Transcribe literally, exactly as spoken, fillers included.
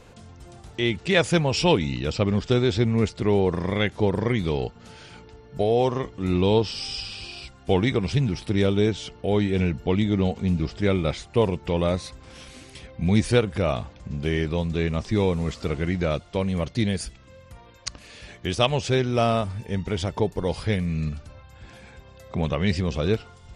Eh, ¿Qué hacemos hoy? Ya saben ustedes, en nuestro recorrido por los polígonos industriales, hoy en el polígono industrial Las Tórtolas, muy cerca de donde nació nuestra querida Toni Martínez. Estamos en la empresa Coprogen, como también hicimos ayer.